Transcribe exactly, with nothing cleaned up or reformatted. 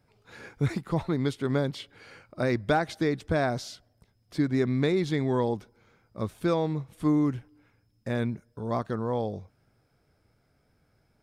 They call me Mister Mensch, a backstage pass to the amazing world of film, food, and rock and roll.